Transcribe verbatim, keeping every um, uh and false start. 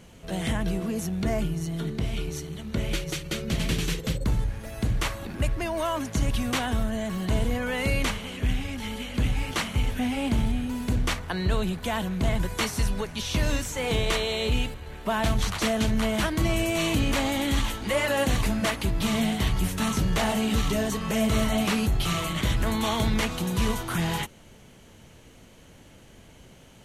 Behind you is amazing, amazing, amazing, amazing. You make me wanna take you out and let it rain, let it rain, let it rain, let it rain. I know you got a man, but this is what you should say. Why don't you tell him that I'm leaving, never to come back again. You find somebody who does it better than he can. No more making you cry.